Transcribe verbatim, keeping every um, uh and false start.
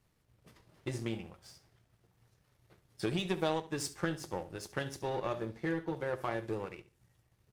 is meaningless. So he developed this principle, this principle of empirical verifiability.